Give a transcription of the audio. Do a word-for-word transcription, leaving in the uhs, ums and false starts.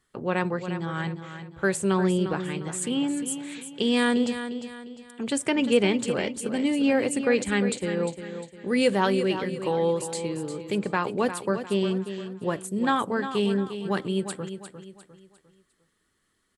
what I'm working what I'm on, on personally, personally behind the scenes, scenes. And, and I'm just going to get into it. So the new year, it's a great time to reevaluate your goals, to think about what's working, what's not working, what needs reform.